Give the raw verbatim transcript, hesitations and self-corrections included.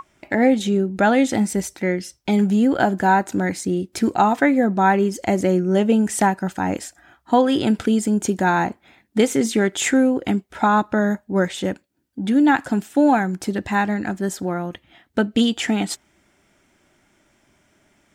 I urge you, brothers and sisters, in view of God's mercy, to offer your bodies as a living sacrifice, holy and pleasing to God. This is your true and proper worship. Do not conform to the pattern of this world, but be transformed.